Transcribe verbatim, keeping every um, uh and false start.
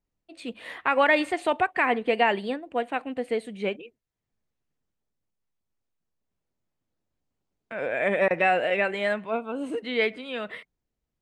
Gente, agora isso é só pra carne, porque galinha não pode acontecer isso de jeito nenhum. É, é, ga- é, galinha não pode fazer isso de jeito nenhum.